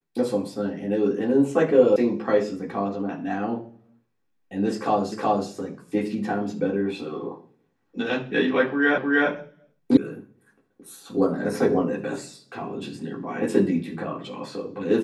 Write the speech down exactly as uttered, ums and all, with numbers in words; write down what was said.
That's what I'm saying, and it was, and it's like a same price as the college I'm at now, and this college, this college is like fifty times better. So Yeah, yeah. You like where you're at? Where you're at? it's one. It's like one of the best colleges nearby. It's a D two college also, but it's